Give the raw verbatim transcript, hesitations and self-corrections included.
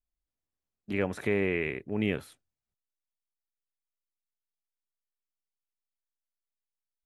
digamos que unidos.